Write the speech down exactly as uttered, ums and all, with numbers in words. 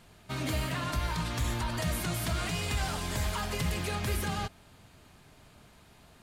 Adesso sono io a dirti che ho bisogno.